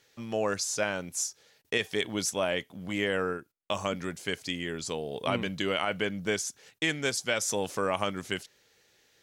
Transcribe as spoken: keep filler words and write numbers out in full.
more sense if it was like, we're one hundred fifty years old. Mm. I've been doing, I've been this in this vessel for one hundred fifty